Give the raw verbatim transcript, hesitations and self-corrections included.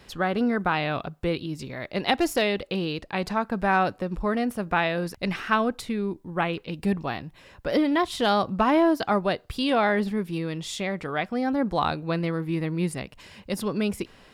It's writing your bio a bit easier. In episode eight, I talk about the importance of bios and how to write a good one. But in a nutshell, bios are what P Rs review and share directly on their blog when they review their music. It's what makes it